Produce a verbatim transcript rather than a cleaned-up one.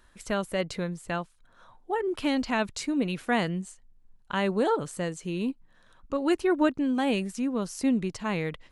Foxtail said to himself, "One can't have too many friends." "I will," says he, "but with your wooden legs you will soon be tired,